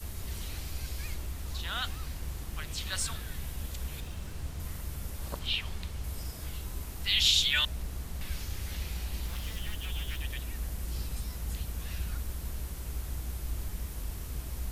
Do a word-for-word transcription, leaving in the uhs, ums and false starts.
Tiens, prends les petits glaçons. Chiant. T'es chiant.